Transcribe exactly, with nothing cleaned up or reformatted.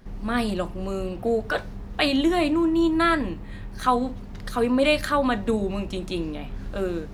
ไม่หรอกมึงกูก็ไปเรื่อยนู่นนี่นั่นเขาเขายังไม่ได้เข้ามาดูมึงจริงๆไงเออ